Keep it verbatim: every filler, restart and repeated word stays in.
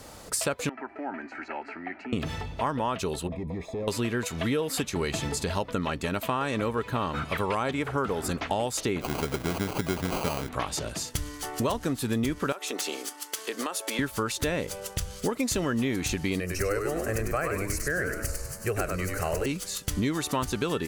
Exceptional performance results from your team. Our modules will give your sales leaders real situations to help them identify and overcome a variety of hurdles in all stages of the selling process. Welcome to the new production team. It must be your first day. Working somewhere new should be an enjoyable and inviting experience. You'll have new colleagues, new responsibilities,